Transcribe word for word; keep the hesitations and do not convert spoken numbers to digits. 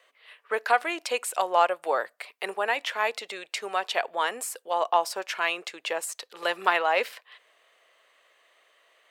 Recovery takes a lot of work, and when I try to do too much at once while also trying to just live my life,